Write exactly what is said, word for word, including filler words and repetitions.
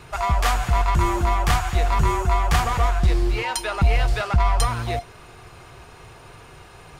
Yeah, Bella, yeah, Bella, I'll rock you.